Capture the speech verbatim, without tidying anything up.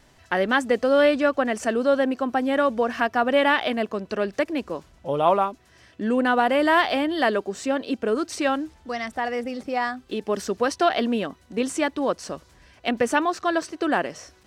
Además de todo ello, con el saludo de mi compañero Borja Cabrera en el control técnico. Hola, hola. Luna Varela en la locución y producción. Buenas tardes, Dilcia. Y por supuesto el mío, Dilcia Tuozzo. Empezamos con los titulares.